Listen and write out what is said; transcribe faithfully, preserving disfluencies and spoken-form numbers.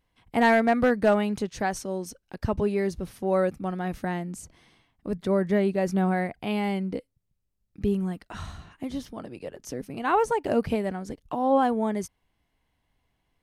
And I remember going to Trestles a couple years before with one of my friends, with Georgia, you guys know her, and being like, oh, I just want to be good at surfing. And I was like, okay, then I was like, all I want is